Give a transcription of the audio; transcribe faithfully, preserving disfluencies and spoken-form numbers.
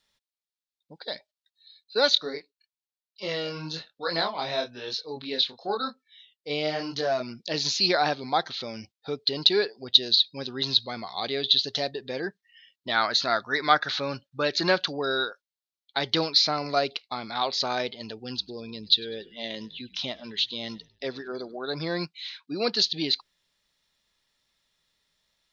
Okay, so that's great. And right now I have this O B S recorder, and um, as you see here, I have a microphone hooked into it, which is one of the reasons why my audio is just a tad bit better. Now, it's not a great microphone, but it's enough to where I don't sound like I'm outside and the wind's blowing into it and you can't understand every other word I'm hearing. We want this to be as